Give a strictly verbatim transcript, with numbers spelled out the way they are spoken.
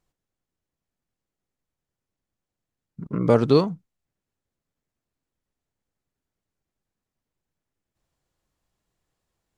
برضو.